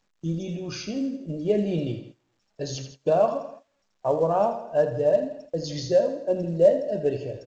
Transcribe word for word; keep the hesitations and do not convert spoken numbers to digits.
ililucen n yalini: azeggaɣ, awraɣ, adal, azegzaw, amellal, aberkan.